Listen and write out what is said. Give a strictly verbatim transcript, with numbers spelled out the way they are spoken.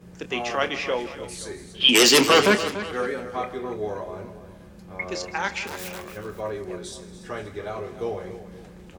that they try to show he is imperfect? Very unpopular war on. Because uh, actually, everybody was trying to get out of going.